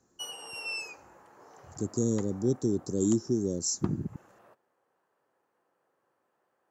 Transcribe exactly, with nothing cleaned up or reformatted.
какая работа у троих у вас